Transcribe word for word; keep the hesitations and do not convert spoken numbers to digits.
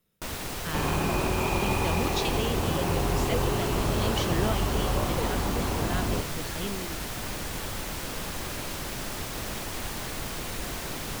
ההזדהות שלי היא מבוססת על דברים שלא הייתי בדרך יכולה בחיים